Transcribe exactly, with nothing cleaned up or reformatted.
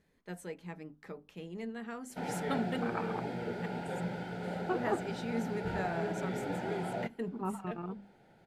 That's like having cocaine in the house for someone who has, who has issues with uh, substances. And uh-huh. so